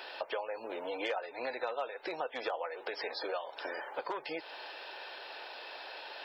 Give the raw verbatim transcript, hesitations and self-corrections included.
ပြောင်းလဲမှုတွေမြင်ခဲ့ရတယ်နိုင်ငံတကာကလည်းအသိအမှတ်ပြုကြပါတယ်သိစိန်ဆွေးအောင်အခုဒီ